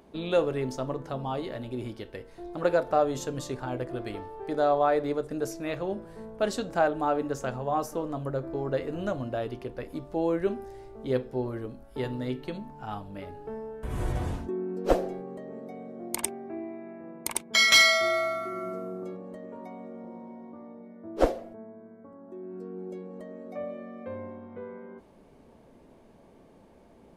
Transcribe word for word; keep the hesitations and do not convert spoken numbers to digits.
എല്ലാവരെയും സമൃദ്ധമായി അനുഗ്രഹിക്കട്ടെ. നമ്മുടെ കർത്താവ് ഈശോ മിശിഹായുടെ കൃപയും പിതാവായ ദൈവത്തിൻ്റെ സ്നേഹവും പരിശുദ്ധാത്മാവിൻ്റെ സഹവാസവും നമ്മുടെ കൂടെ എന്നും ഉണ്ടായിരിക്കട്ടെ, ഇപ്പോഴും എപ്പോഴും എന്നേക്കും. ആമേൻ.